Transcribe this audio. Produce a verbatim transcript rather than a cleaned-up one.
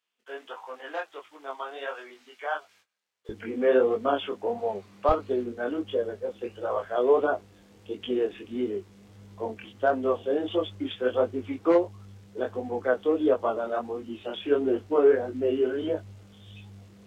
contentos con el acto. Fue una manera de reivindicar el primero de mayo como parte de una lucha de la clase trabajadora que quiere seguir conquistando ascensos, y se ratificó la convocatoria para la movilización del jueves al mediodía